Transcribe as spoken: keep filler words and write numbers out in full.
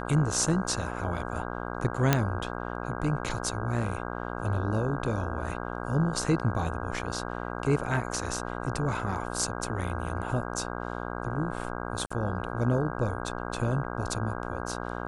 In the centre, however, the ground had been cut away, and a low doorway, almost hidden by the bushes, gave access into a half-subterranean hut. The roof was formed of an old boat turned bottom upwards,